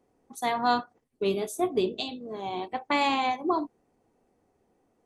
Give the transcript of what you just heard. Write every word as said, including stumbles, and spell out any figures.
sao hơn, vì nó xếp điểm em là cấp ba đúng không?